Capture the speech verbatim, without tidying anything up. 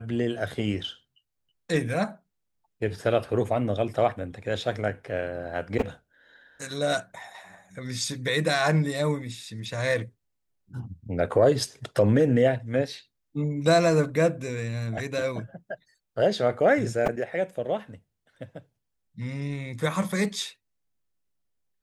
قبل الأخير. ايه ده؟ جبت ثلاث حروف عنه غلطة واحدة، أنت كده شكلك آه، هتجيبها. لا، مش بعيدة عني قوي، مش مش عارف. ده كويس، بتطمني يعني. ماشي. لا لا، ده بجد يعني بعيدة قوي. ماشي، ما كويس، آه، دي حاجة تفرحني. امم في حرف اتش.